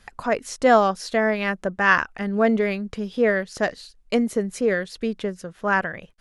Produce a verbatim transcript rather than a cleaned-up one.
quite still, staring at the bat, and wondering to hear such insincere speeches of flattery.